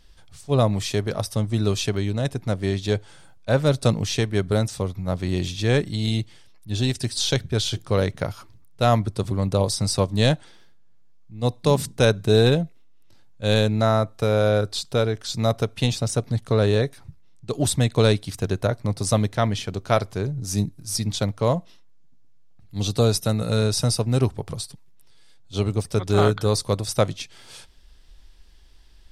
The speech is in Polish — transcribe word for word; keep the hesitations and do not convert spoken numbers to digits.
Fulham u siebie, Aston Villa u siebie, United na wyjeździe, Everton u siebie, Brentford na wyjeździe i jeżeli w tych trzech pierwszych kolejkach tam by to wyglądało sensownie, no to wtedy na te cztery, na te pięć następnych kolejek, do ósmej kolejki wtedy, tak, no to zamykamy się do karty Zinchenko. Może to jest ten sensowny ruch po prostu, żeby go wtedy no tak. do składu wstawić.